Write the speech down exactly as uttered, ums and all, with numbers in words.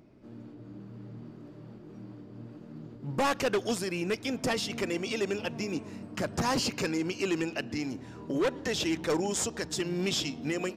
baka da uzuri na kin tashi ka nemi ilimin addini, ka tashi ka nemi ilimin addini. Wadda shekaru suka cin mishi neman